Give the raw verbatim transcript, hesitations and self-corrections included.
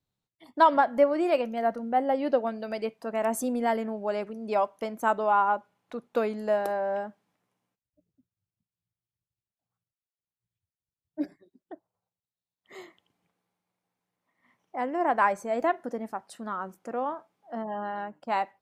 No, ma devo dire che mi ha dato un bel aiuto quando mi hai detto che era simile alle nuvole, quindi ho pensato a tutto il... E allora dai, se hai tempo te ne faccio un altro, eh, che è